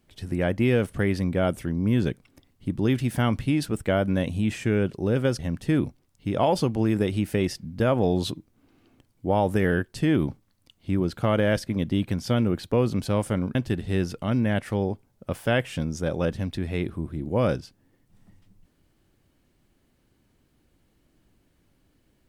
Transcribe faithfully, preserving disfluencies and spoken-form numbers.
to the idea of praising God through music. He believed he found peace with God and that he should live as him too. He also believed that he faced devils while there too. He was caught asking a deacon's son to expose himself and resented his unnatural affections that led him to hate who he was.